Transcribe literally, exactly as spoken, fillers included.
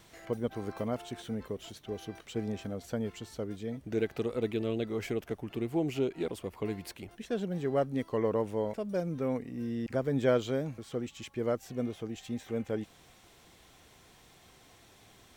podmiotów wykonawczych, w sumie około trzystu osób przewinie się na scenie przez cały dzień. Dyrektor Regionalnego Ośrodka Kultury w Łomży Jarosław Cholewicki. Myślę, że będzie ładnie, kolorowo. To będą i gawędziarze, soliści śpiewacy, będą soliści instrumentaliści.